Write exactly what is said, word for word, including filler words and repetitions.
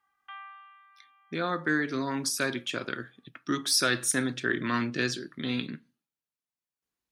They are buried alongside each other at Brookside Cemetery, Mount Desert, Maine.